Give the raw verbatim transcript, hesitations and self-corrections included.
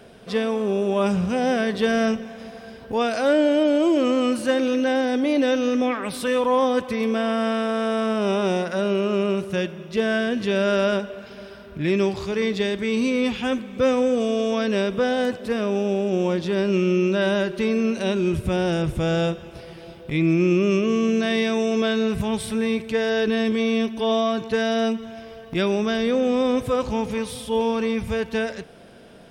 وهاجا وأنزلنا من المعصرات ماء ثجاجا لنخرج به حبا ونباتا وجنات ألفافا إن يوم الفصل كان ميقاتا يوم ينفخ في الصور فتأتي